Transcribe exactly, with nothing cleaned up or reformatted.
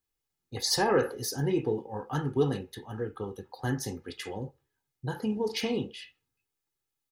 If Saryth is unable or unwilling to undergo the cleansing ritual, nothing will change.